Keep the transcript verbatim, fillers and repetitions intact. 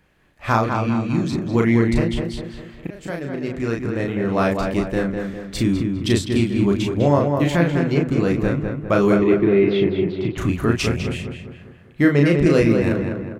How do you use it? What are your intentions? You're not trying to manipulate the men in your life to get them to just give you what you want. You're trying to manipulate them. By the way, manipulation means to tweak or change. You're manipulating them